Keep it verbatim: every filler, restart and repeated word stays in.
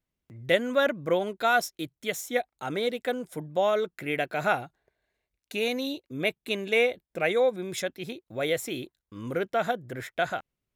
Denver Broncos इत्यस्य American football क्रीडकः केनी मेक्किन्ले त्रयोविंशतिः वयसि मृतः दृष्टः।